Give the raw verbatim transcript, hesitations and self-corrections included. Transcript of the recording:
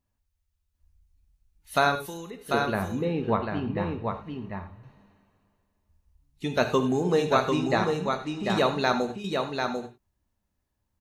Phàm phu đích thực là mê hoặc điên đảo, hoặc điên đảo. Chúng ta không muốn mê hoặc điên đảo. Hy vọng là một hy vọng là một